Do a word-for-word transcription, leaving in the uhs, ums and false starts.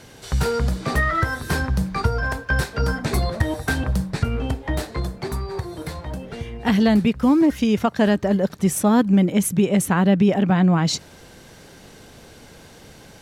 أهلا بكم في فقرة الاقتصاد من إس بي إس عربي أربعة وعشرين.